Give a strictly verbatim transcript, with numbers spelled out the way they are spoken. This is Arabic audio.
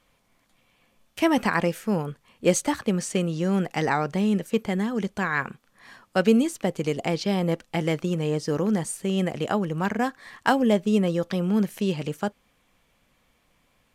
كما تعرفون يستخدم الصينيون العودين في تناول الطعام، وبالنسبة للأجانب الذين يزورون الصين لأول مرة أو الذين يقيمون فيها لفترة